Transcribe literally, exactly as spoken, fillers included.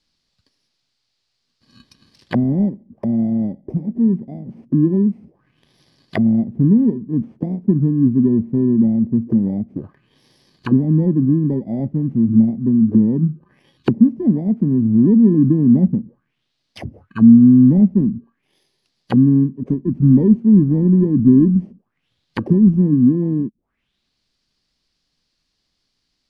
Uh, uh, Packers at Steelers. Uh, for me, it, it still continues to go further down Christian Watson. And I know the Green Bay offense has not been good, but Christian Watson is literally doing nothing. Nothing. I mean, it's, a, it's mostly Romeo Dubes. Occasionally, you're